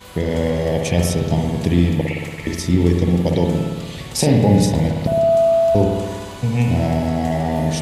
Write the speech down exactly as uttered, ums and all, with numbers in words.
к части там внутри коллектива и тому подобное. Сами помните, там это mm-hmm.